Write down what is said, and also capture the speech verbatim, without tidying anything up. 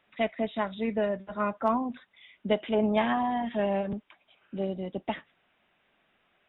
très, très chargé de, de rencontres, de plénières, euh, de, de, de participation